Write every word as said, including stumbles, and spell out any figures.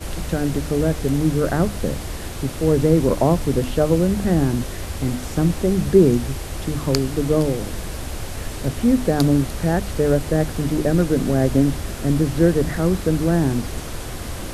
took time to collect, and we were out there before they were off with a shovel and pan and something big to hold the gold. A few families packed their effects into emigrant wagons and deserted house and land.